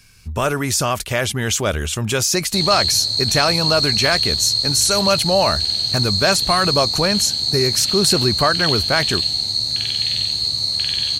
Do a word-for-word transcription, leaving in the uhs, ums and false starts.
Buttery soft cashmere sweaters from just sixty bucks, Italian leather jackets, and so much more. And the best part about Quince, they exclusively partner with Factory.